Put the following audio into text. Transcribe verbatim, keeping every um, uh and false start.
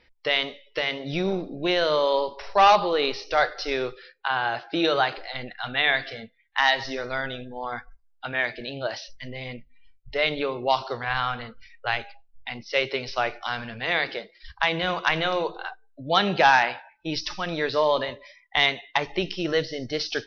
then then you will probably start to uh, feel like an American as you're learning more American English, and then then you'll walk around and like and say things like, I'm an American. I know I know one guy, he's twenty years old, and and I think he lives in District